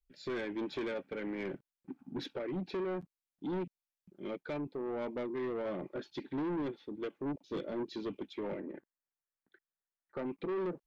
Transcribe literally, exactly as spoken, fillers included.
с вентиляторами испарителя и кантового обогрева остекления для функции антизапотевания. Контроллер